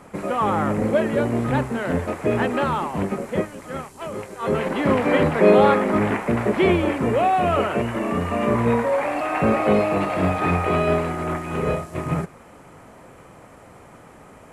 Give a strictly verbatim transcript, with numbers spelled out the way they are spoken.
Star William Shatner. And now, here's your host of the new Mister Clock, Gene Wood.